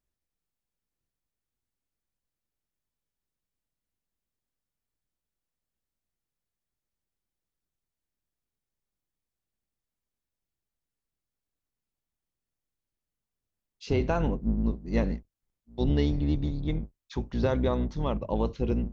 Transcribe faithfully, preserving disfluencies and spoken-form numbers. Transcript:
Şeyden mi- yani bununla ilgili bilgim, çok güzel bir anlatım vardı. Avatar'ın